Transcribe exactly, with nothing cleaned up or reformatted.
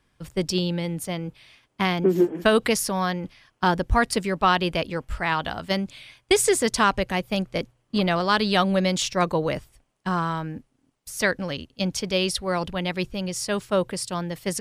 the demons and and mm-hmm. focus on uh, the parts of your body that you're proud of. And this is a topic I think that, you know, a lot of young women struggle with, um, certainly in today's world when everything is so focused on the phys-